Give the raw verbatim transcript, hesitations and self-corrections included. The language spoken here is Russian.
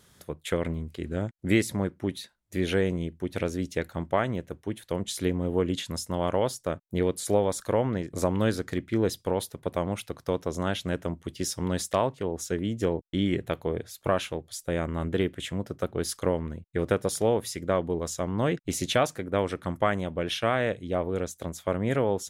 вот черненький, да. Весь мой путь движения и путь развития компании — это путь в том числе и моего личностного роста. И вот слово «скромный» за мной закрепилось просто потому, что кто-то, знаешь, на этом пути со мной сталкивался, видел и такой спрашивал постоянно: Андрей, почему ты такой скромный? И вот это слово всегда было со мной. И сейчас, когда уже компания большая, я вырос, трансформировался,